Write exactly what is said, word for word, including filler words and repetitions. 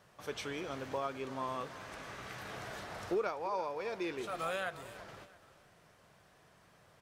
For three on the Bargill Mall. Who that? Wow, where you dealing? Shadow, where you dealing?